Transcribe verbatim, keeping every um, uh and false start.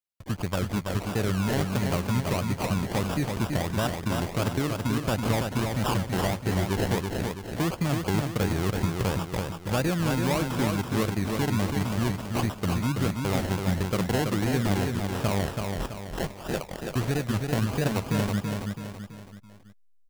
Вареная валька или твердый сыр на в чистом виде, положить на бутерброды или на лук. Из рыбных консервов можно